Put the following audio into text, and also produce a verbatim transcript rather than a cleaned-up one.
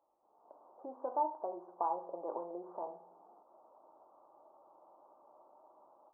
He is survived by his wife and their only son.